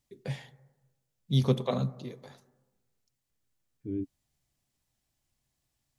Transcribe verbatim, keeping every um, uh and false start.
いいことかなっていう。うん